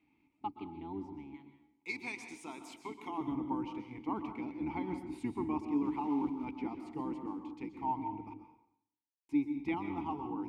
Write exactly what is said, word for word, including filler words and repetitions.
Fucking nose man. Apex decides to put Kong on a barge to Antarctica and hires the super muscular Hollow Earth nutjob Skarsgård to take Kong into the... See, down in the Hollow Earth,